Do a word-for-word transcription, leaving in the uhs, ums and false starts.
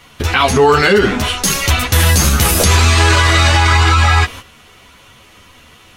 Outdoor news.